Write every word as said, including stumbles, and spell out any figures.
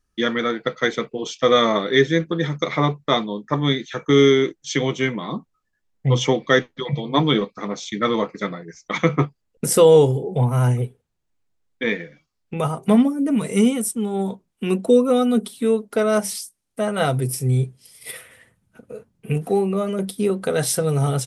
辞められた会社としたら、エージェントに払ったあの多分ひゃくよんじゅう、ごじゅうまんの紹介ってどんなのよって話になるわけじゃないですか。そう、はい。ええ。まあ、まあまあ、でも、えーその、向こう側の企業からしたら別に、向こう側の企業からしたらの話